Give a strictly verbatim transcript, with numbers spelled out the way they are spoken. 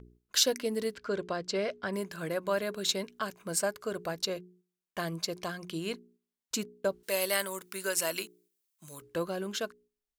लक्ष केंद्रीत करपाचे आनी धडे बरे भशेन आत्मसात करपाचे तांचे तांकीर चित्त पेल्यान ओडपी गजाली मोडट्यो घालूंक शकतात.